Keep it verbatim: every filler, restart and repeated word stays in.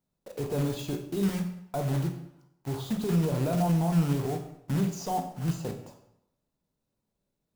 est à Monsieur Elie Aboud pour soutenir l'amendement numéro mille cent dix-sept.